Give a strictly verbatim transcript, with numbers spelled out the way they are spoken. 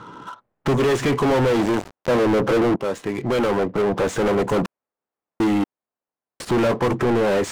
¿Tú crees que, como me dices, también me preguntaste, bueno, me preguntaste, no me contaste, si tú la oportunidad de